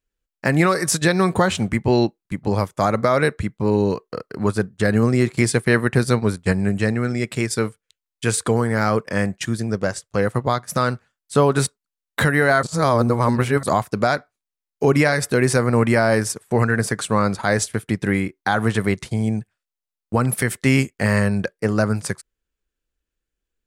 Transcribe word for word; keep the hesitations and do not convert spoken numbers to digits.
And, you know, it's a genuine question. People people have thought about it. People, uh, was it genuinely a case of favoritism? Was it genu- genuinely a case of just going out and choosing the best player for Pakistan? So just career average on the numbers off the bat. O D Is, thirty-seven O D Is, four hundred six runs, highest fifty-three, average of eighteen, one fifty, and eleven six.